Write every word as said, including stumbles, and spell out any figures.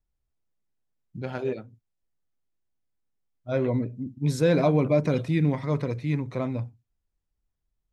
دي حقيقة. ايوه م- مش زي الاول بقى تلاتين وحاجه و30 والكلام ده.